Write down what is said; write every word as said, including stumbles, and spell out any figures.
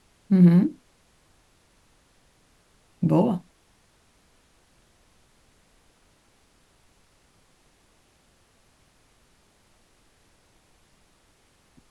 Uhum. Boa.